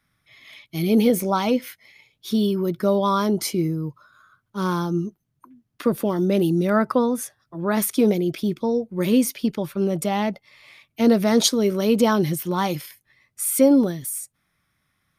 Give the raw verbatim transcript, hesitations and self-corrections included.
And in his life, he would go on to um, perform many miracles, rescue many people, raise people from the dead, and eventually lay down his life sinless